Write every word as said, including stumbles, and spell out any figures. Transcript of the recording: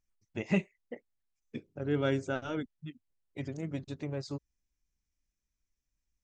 अरे भाई साहब, इतनी इतनी बेइज्जती महसूस।